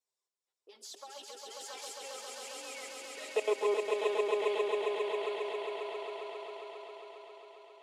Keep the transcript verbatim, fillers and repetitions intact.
In spite of this, I still believe.